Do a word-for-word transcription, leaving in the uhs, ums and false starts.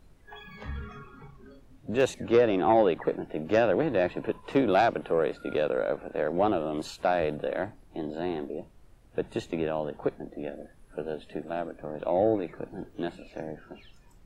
just getting all the equipment together. We had to actually put two laboratories together over there. One of them stayed there in Zambia, but just to get all the equipment together for those two laboratories, all the equipment necessary for